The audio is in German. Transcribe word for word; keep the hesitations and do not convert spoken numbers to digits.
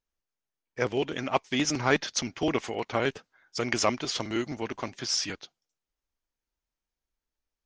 Er wurde in Abwesenheit zum Tode verurteilt, sein gesamtes Vermögen wurde konfisziert.